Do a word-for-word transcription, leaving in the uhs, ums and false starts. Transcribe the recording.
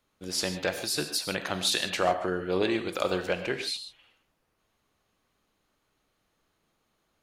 the same deficits when it comes to interoperability with other vendors?